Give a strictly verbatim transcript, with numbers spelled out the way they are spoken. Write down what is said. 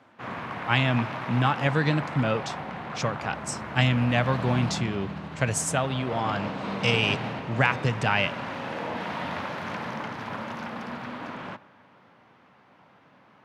I am not ever going to promote shortcuts. I am never going to try to sell you on a rapid diet.